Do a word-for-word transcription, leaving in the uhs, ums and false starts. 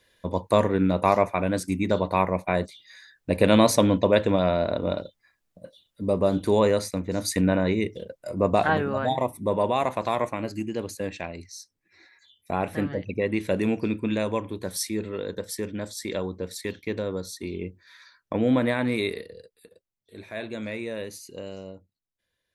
بضطر ان اتعرف على ناس جديده، بتعرف عادي. لكن انا اصلا من طبيعتي ما ما- ببقى انطوائي اصلا في نفسي، ان انا ايه، ببقى, ببقى ايوه، ايوه، بعرف ببقى بعرف اتعرف على ناس جديده، بس انا مش عايز. فعارف انت تمام. الحكايه دي، فدي ممكن يكون لها برضو تفسير تفسير نفسي او تفسير كده بس. عموما يعني الحياه الجامعيه